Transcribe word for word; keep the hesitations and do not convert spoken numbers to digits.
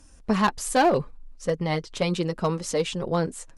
"Perhaps so," said Ned, changing the conversation at once.